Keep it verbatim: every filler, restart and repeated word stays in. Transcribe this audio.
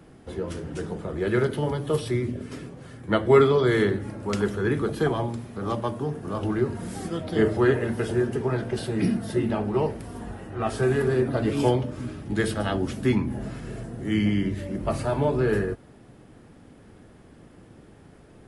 De, de cofradía. Yo en estos momentos sí me acuerdo de, pues de Federico Esteban, ¿verdad, Paco? ¿Verdad, Julio? Que fue el presidente con el que se, se inauguró la sede del Callejón de San Agustín. Y, y pasamos de...